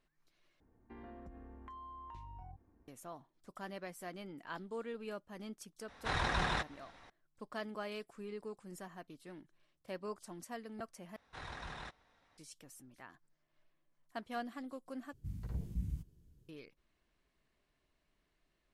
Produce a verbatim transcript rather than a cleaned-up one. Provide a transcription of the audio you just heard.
그래서 북한의 발사는 안보를 위협하는 직접적 공격이라며 북한과의 구일구 군사합의 중 대북 정찰 능력 제한 시켰습니다. 한편 한국군 합 일